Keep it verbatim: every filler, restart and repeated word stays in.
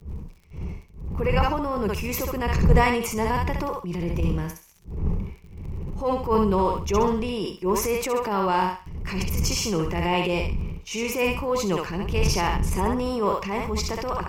これが炎の急速な拡大につながったと見られています。香港のジョン・リー行政長官は過失致死の疑いで修繕工事の関係者さんにんを逮捕したと明